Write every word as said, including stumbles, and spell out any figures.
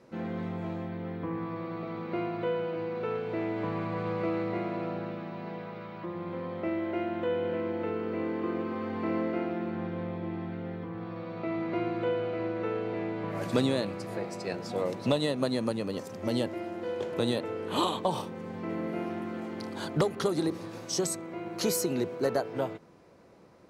Menyuan. Fixed, yeah, so Menyuan, menyuan, menyuan, menyuan, menyuan, menyuan. Oh, don't close your lip. Just kissing lip like that. No.